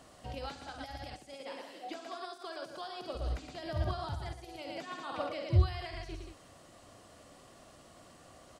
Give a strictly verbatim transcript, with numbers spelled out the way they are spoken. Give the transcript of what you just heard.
que vas a hablar tercera. Yo conozco los códigos y te lo puedo hacer sin el drama, porque tú eres